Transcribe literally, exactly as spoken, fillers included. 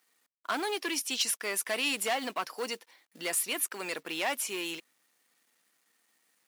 Оно не туристическое, скорее идеально подходит для светского мероприятия или